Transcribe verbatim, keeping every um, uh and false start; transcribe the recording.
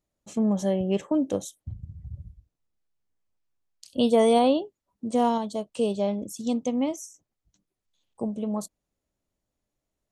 fuimos a vivir juntos. Y ya de ahí, ya, ya que ya el siguiente mes cumplimos,